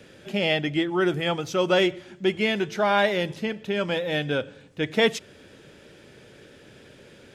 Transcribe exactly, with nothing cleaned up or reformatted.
can to get rid of him. And so they began to try and tempt him and, and uh, to catch him.